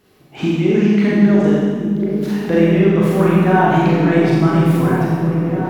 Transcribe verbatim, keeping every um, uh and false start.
He knew he couldn't build it, but he knew before he died he could raise money for it.